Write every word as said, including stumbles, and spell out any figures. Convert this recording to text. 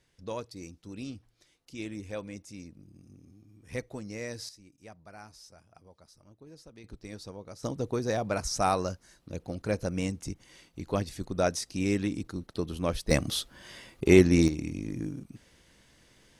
Dott em Turim, que ele realmente reconhece e abraça a vocação. Uma coisa é saber que eu tenho essa vocação, outra coisa é abraçá-la, né, concretamente e com as dificuldades que ele e que todos nós temos. Ele